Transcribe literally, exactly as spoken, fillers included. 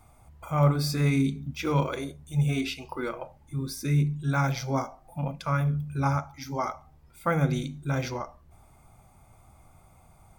How to say joy in Haitian Creole? You say la joie. One more time, la joie. Finally, la joie.